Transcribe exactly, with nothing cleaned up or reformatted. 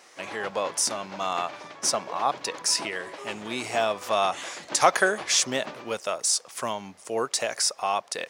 I hear about some uh, some optics here, and we have uh, Tucker Schmidt with us from Vortex Optics.